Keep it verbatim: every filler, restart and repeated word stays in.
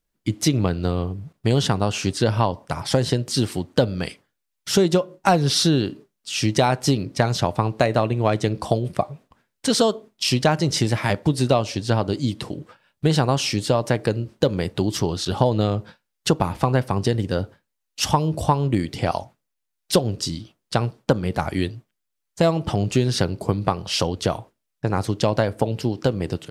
一进门呢，没有想到徐志浩打算先制服邓美，所以就暗示徐家劲将小芳带到另外一间空房。这时候徐家劲其实还不知道徐志浩的意图，没想到徐志浩在跟邓美独处的时候呢，就把放在房间里的窗框铝条重击将邓美打晕，再用童军绳捆绑手脚，再拿出胶带封住邓美的嘴